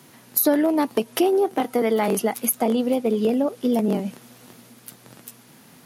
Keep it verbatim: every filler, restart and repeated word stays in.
Solo una pequeña parte de la isla está libre del hielo y la nieve.